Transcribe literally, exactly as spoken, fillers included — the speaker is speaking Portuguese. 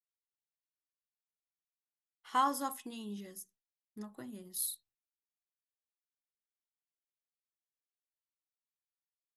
House of Ninjas. Não conheço.